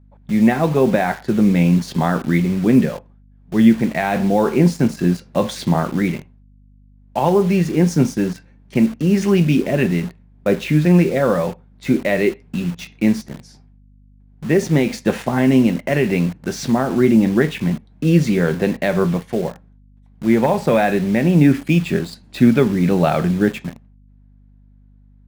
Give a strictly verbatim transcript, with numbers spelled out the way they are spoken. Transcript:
You now go back to the main Smart Reading window, where you can add more instances of Smart Reading. All of these instances can easily be edited by choosing the arrow to edit each instance. This makes defining and editing the Smart Reading enrichment easier than ever before. We have also added many new features to the Read Aloud enrichment.